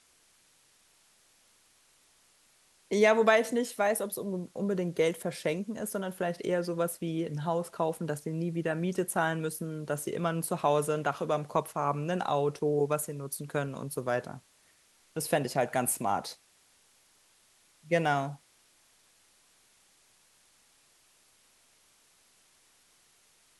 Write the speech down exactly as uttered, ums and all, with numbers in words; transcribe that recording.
Ja, wobei ich nicht weiß, ob es un unbedingt Geld verschenken ist, sondern vielleicht eher sowas wie ein Haus kaufen, dass sie nie wieder Miete zahlen müssen, dass sie immer ein Zuhause, ein Dach über dem Kopf haben, ein Auto, was sie nutzen können und so weiter. Das fände ich halt ganz smart. Genau.